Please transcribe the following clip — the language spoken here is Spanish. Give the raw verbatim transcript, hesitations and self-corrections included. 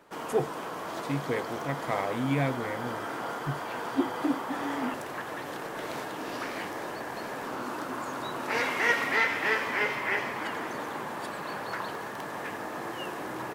Uf, sí, hijo de puta caía, weón.